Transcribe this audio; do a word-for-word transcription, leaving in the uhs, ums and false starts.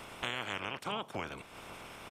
and I had a little talk with him.